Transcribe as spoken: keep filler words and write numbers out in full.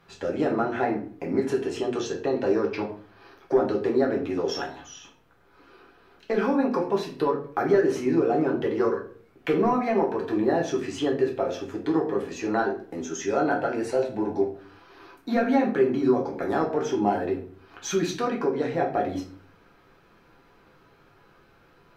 Estudié en Mannheim en mil setecientos setenta y ocho, cuando tenía veintidós años. El joven compositor había decidido el año anterior que no habían oportunidades suficientes para su futuro profesional en su ciudad natal de Salzburgo y había emprendido, acompañado por su madre, su histórico viaje a París.